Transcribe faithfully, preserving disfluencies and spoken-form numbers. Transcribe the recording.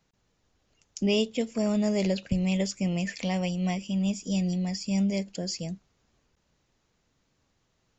De hecho fue uno de los primeros que mezclaba imágenes y animación de actuación.